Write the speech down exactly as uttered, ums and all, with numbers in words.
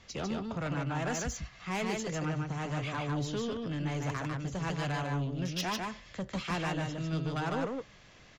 እዚኦም ኮሮና ቫይረስ ሓይሊ ፀገማት ሃገር ሓውሱ ንናይ ዝዓመት ሃገራዊ ምርጫ ከተሓላልፍ ምግባሩ